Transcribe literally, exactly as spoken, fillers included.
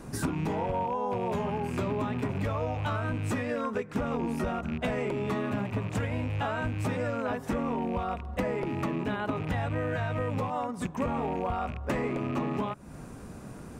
some more, so I can go until they close up, ayy, and I can drink until I throw up, ayy, and I don't ever ever want to grow up, ayy. I want